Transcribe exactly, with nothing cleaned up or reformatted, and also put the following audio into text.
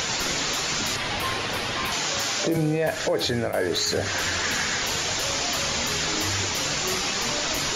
Ты мне очень нравишься.